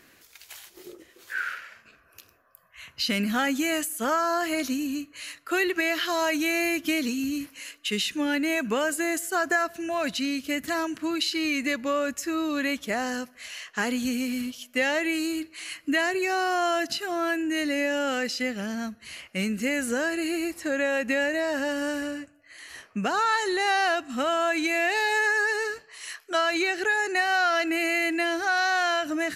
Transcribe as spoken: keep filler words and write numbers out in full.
شنهای ساحلی کلبه های گلی چشمان باز صدف موجی که تن پوشیده با تور کف هر یک در این دریا چون دل عاشقم انتظار تو را دارد بر لبهای قایق را نان نغمه